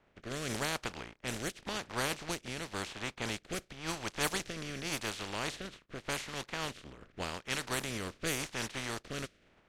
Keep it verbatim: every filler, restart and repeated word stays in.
growing rapidly, and Richmont Graduate University can equip you with everything you need as a licensed professional counselor while integrating your faith into your clinical